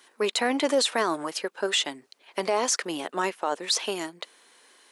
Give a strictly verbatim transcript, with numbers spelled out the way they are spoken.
Return to this realm with your potion, and ask me at my father's hand.